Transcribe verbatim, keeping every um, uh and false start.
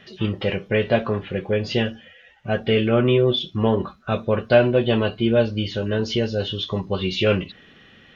interpreta con frecuencia a Thelonious Monk, aportando llamativas disonancias a sus composiciones.